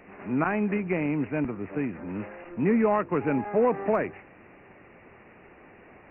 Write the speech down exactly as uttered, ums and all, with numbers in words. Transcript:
ninety games into the season, New York was in fourth place